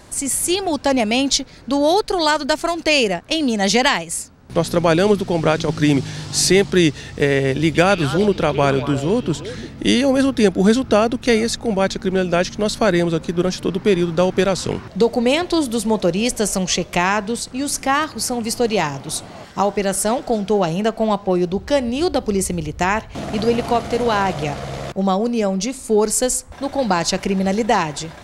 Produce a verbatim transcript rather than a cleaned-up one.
se simultaneamente do outro lado da fronteira, em Minas Gerais. Nós trabalhamos no combate ao crime sempre é, ligados um no trabalho dos outros e, ao mesmo tempo, o resultado que é esse combate à criminalidade que nós faremos aqui durante todo o período da operação. Documentos dos motoristas são checados e os carros são vistoriados. A operação contou ainda com o apoio do Canil da Polícia Militar e do helicóptero Águia, uma união de forças no combate à criminalidade.